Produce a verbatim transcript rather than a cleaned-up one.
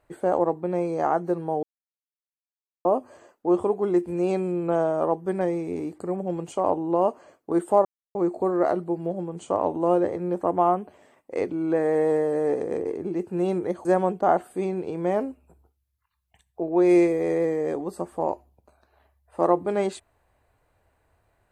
وربنا يعدي الموضوع ويخرجوا الاتنين، ربنا يكرمهم ان شاء الله ويفرح ويكر قلب امهم ان شاء الله، لان طبعا الاتنين زي ما انتوا عارفين ايمان وصفاء، فربنا يشفي